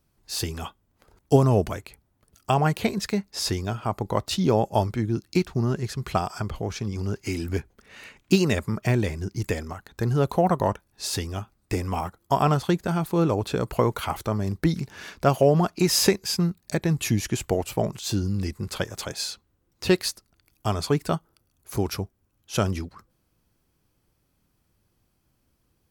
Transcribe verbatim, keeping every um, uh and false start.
Singer. Underrubrik. Amerikanske Singer har på godt ti år ombygget hundrede eksemplarer af Porsche ni elleve. En af dem er landet i Danmark. Den hedder kort og godt Singer Danmark, og Anders Richter har fået lov til at prøve kræfter med en bil, der rummer essensen af den tyske sportsvogn siden nitten treogtres. Tekst: Anders Richter. Foto: Søren Juhl.